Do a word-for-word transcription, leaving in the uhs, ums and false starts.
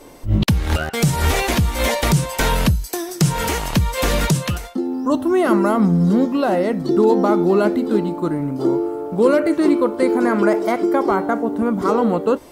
প্রথমে আমরা মুগলাইয়ের ডো বা গোলাটি তৈরি করে নিব। গোলাটি তৈরি করতে এখানে আমরা এক কাপ আটা প্রথমে ভালো মতো